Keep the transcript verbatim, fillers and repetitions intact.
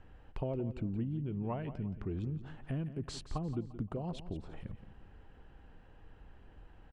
taught him to read and write in prison, and expounded the gospel to him.